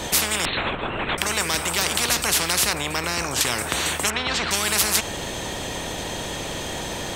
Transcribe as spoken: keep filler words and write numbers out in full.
como una problemática y que las personas se animan a denunciar. Los niños y jóvenes en